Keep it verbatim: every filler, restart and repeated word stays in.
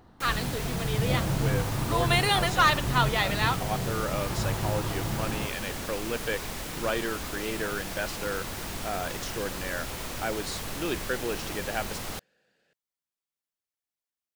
อ่านหนังสือพิมพ์วันนี้หรือยังรู้ไหมเรื่องนั้นกลายเป็นข่าวใหญ่ไปแล้ว Author of Psychology of Money and a prolific writer, creator, investor uh, extraordinaire. I was really privileged to get to have this